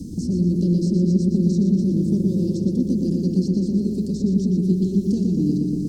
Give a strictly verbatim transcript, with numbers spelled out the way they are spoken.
Se limiten les seves aspiracions de reforma de l'Estatut, encara que aquestes modificacions signifiquin canvis